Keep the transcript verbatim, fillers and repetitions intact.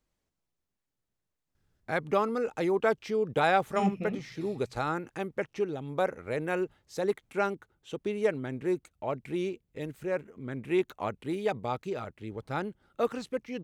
ایبڈامنل اَیوٹا چھُ ڈایافرام پٮ۪ٹھٕ شروٗع گژھان اَمہِ پٮ۪ٹھٕ چھِ لمبر رینل سیلیک ٹرنک سپیریور مینڈرک آرٹری انفیریور مینڈرک آرٹری یا باقی آرٹری وَتھان ٲخرس پٮ۪ٹھ چھُ یہِ